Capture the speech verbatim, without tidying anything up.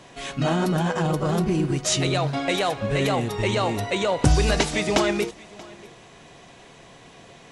Mama, I wanna be with you. Hey yo, hey yo, hey yo, hey yo, hey yo. When I this busy, want me.